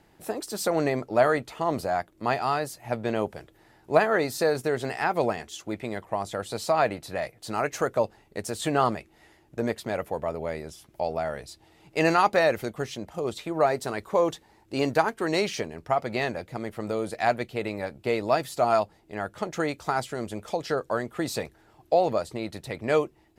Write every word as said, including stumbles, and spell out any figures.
Thanks to someone named Larry Tomczak, my eyes have been opened. Larry says there's an avalanche sweeping across our society today. It's not a trickle, it's a tsunami. The mixed metaphor, by the way, is all Larry's. In an op-ed for the Christian Post, he writes, and I quote, "The indoctrination and propaganda coming from those advocating a gay lifestyle in our country, classrooms, and culture are increasing. All of us need to take note